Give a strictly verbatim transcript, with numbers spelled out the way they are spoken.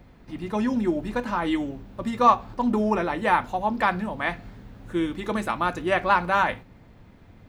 พี่ก็ยุ่งอยู่พี่ก็ถ่ายอยู่แล้วพี่ก็ต้องดูหลายๆอย่างพร้อมๆกันนึกออกไหมคือพี่ก็ไม่สามารถจะแยกร่างได้